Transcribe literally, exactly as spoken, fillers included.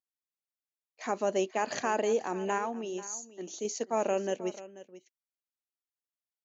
Cafodd ei garcharu am naw mis yn Llys y Goron yr Wyddgrug.